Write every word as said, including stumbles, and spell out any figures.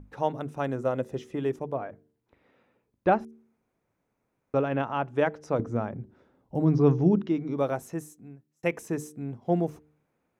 kaum an feine Sahne-Fischfilet vorbei. Das soll eine Art Werkzeug sein, um unsere Wut gegenüber Rassisten, Sexisten, Homophoben